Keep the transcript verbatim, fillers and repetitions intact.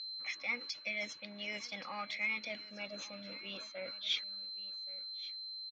To some extent, it has been used in alternative medicine research.